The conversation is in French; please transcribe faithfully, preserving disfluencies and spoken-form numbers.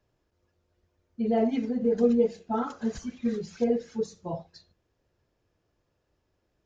Il a livré des reliefs peints ainsi qu'une stèle fausse porte.